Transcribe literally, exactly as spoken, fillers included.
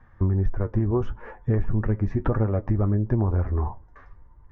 administrativos es un requisito relativamente moderno.